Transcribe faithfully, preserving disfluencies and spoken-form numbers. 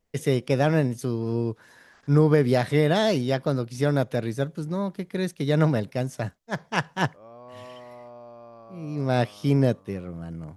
se quedaron en su nube viajera y ya cuando quisieron aterrizar, pues no, ¿qué crees? Que ya no me alcanza. Ah, Imagínate, hermano.